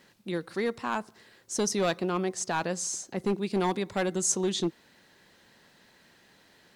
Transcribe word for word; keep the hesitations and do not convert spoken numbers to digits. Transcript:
your career path, socioeconomic status. I think we can all be a part of the solution.